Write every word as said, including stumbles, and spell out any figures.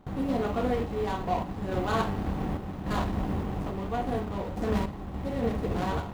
พี่เนยเราก็เลยพยายามบอกเธอว่าสมมติว่าเธอโกรธใช่ไหมให้เธอนึกถึงว่า